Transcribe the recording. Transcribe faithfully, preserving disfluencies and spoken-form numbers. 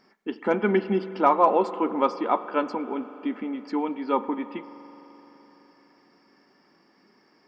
Ich könnte mich nicht klarer ausdrücken, was die Abgrenzung und Definition dieser Politik